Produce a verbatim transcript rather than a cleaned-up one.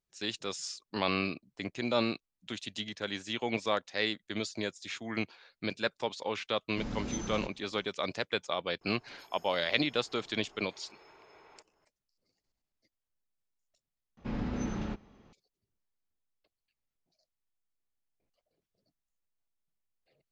sehe ich, dass man den Kindern durch die Digitalisierung sagt, hey, wir müssen jetzt die Schulen mit Laptops ausstatten, mit Computern und ihr sollt jetzt an Tablets arbeiten, aber euer Handy, das dürft ihr nicht benutzen.